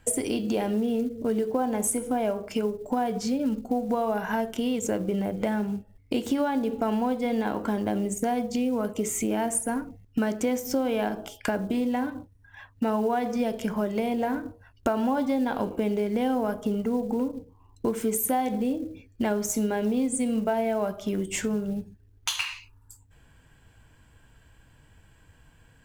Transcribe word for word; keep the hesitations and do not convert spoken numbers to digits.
Idi Amin ulikuwa na sifa ya ukiukwaji mkubwa wa haki za binadamu, ikiwa ni pamoja na ukandamizaji wa kisiasa, mateso ya kikabila, mauaji ya kiholela, pamoja na upendeleo wa kindugu, ufisadi na usimamizi mbaya wa kiuchumi.